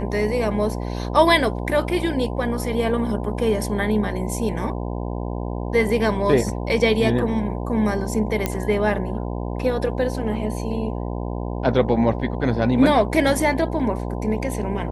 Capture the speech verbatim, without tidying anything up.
Entonces, digamos, o bueno, creo que Yuniqua no sería lo mejor porque ella es un animal en sí, ¿no? Entonces, Sí, digamos, ella iría tiene con, con más los intereses de Barney. ¿Qué otro personaje así? antropomórfico que no sea animal. No, que no sea antropomórfico, tiene que ser humano.